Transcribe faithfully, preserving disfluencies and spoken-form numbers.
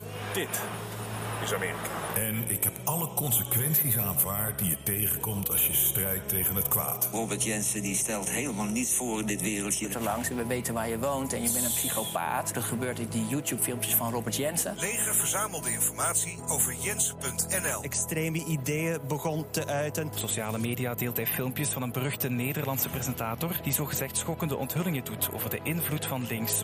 Dit is Amerika. En ik heb alle consequenties aanvaard die je tegenkomt als je strijdt tegen het kwaad. Robert Jensen die stelt helemaal niets voor in dit wereldje. Er langs en we weten waar je woont en je bent een psychopaat. Er gebeurt in die YouTube-filmpjes van Robert Jensen. Leger verzamelde informatie over Jensen punt n l. Extreme ideeën begon te uiten. Op sociale media deelt hij filmpjes van een beruchte Nederlandse presentator die zogezegd schokkende onthullingen doet over de invloed van links